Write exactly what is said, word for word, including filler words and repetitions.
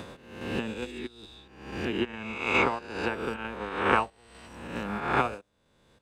then just use, again, sharp X-Acto knife, scalpel, and cut it.